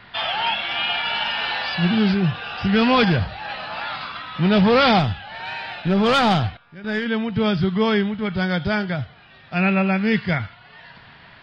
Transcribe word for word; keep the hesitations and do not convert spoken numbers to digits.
Simba moja. Mna furaha? Mna furaha? Yana yule mtu wa Sugoi, mtu wa Tanga Tanga analalamika